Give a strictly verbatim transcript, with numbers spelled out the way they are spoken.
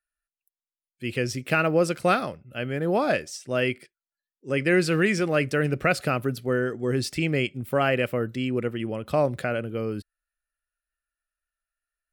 because he kind of was a clown. I mean, he was like, like there's a reason, like during the press conference where, where his teammate and Fried F R D, whatever you want to call him, kind of goes,